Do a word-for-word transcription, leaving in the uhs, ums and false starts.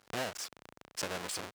Yes, said Emerson.